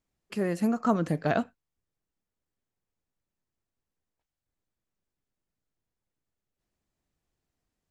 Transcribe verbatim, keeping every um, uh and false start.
이렇게 생각하면 될까요?